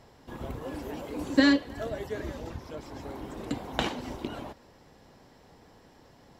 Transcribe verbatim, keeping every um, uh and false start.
Set.